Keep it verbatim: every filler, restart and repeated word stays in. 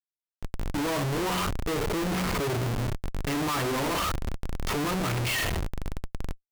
O amor é como fogo, é maior, fuma mais.